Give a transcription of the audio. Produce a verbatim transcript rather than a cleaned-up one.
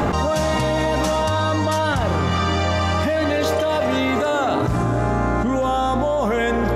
Puedo amar en esta vida, lo amo en